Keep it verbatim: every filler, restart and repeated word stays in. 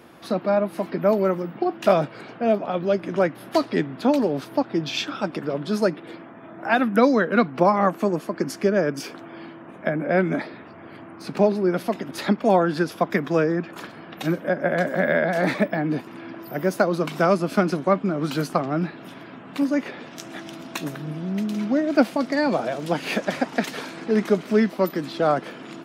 Up out of fucking nowhere. I'm like, what the? And I'm, I'm like, like fucking total fucking shock. And I'm just like, out of nowhere in a bar full of fucking skinheads. And and supposedly the fucking Templars just fucking played. And and I guess that was a that was offensive weapon that was just on. I was like, where the fuck am I? I'm like in a complete fucking shock.